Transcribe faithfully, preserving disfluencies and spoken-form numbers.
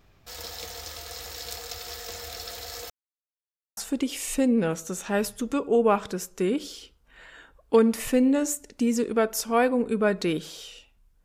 Für dich findest. Das heißt, du beobachtest dich und findest diese Überzeugung über dich.